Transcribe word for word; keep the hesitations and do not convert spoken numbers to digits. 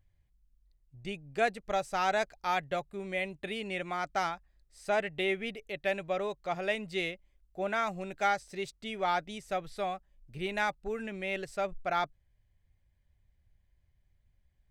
दिग्गज प्रसारक आ डॉक्यूमेंट्री निर्माता सर डेविड एटनबरो कहलनि जे कोना हुनका सृष्टिवादीसभसँ घृणापूर्ण मेलसभ प्राप्त भेलनि।